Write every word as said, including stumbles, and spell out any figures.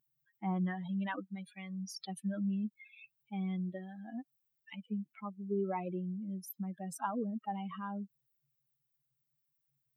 and uh, hanging out with my friends, definitely. And uh, I think probably writing is my best outlet that I have.